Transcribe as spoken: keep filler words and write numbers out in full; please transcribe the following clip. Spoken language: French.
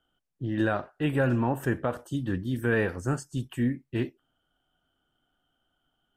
Il a également fait partie de divers instituts et